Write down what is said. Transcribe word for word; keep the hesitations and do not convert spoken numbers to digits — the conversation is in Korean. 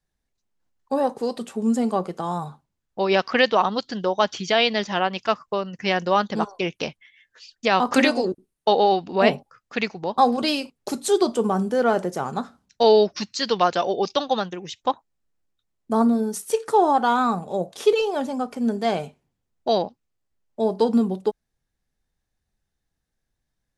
어, 야, 그것도 좋은 생각이다. 어, 야, 그래도 아무튼 너가 디자인을 잘하니까 그건 그냥 너한테 응. 맡길게. 야, 아, 그리고, 그리고, 어, 어, 왜? 어. 그리고 뭐? 아, 우리 굿즈도 좀 만들어야 되지 않아? 어, 굿즈도 맞아. 어, 어떤 거 만들고 싶어? 나는 스티커랑, 어, 키링을 생각했는데, 어, 어, 너는 뭐 또,